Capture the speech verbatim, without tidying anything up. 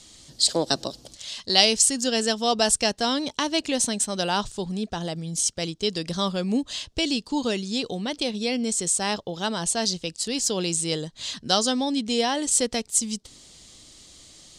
ce qu'on rapporte. La F C du réservoir Basse-Catogne, avec le cinq cents dollars fourni par la municipalité de Grand Remous, paie les coûts reliés au matériel nécessaire au ramassage effectué sur les îles. Dans un monde idéal, cette activité